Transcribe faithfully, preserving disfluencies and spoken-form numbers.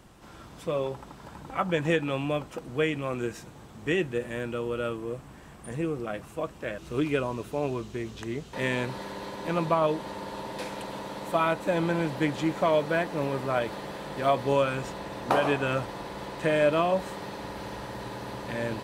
So I've been hitting him up, waiting on this bid to end or whatever, and he was like, fuck that. So he get on the phone with Big G, and in about five, ten minutes, Big G called back and was like, y'all boys ready to tear it off? And